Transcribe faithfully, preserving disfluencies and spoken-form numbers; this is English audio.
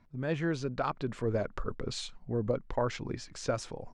The measures adopted for that purpose were but partially successful.